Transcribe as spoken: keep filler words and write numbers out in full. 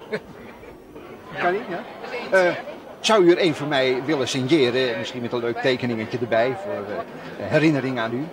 Kan niet, ja? Uh, zou u er een voor mij willen signeren? Misschien met een leuk tekeningetje erbij voor uh, herinnering aan u?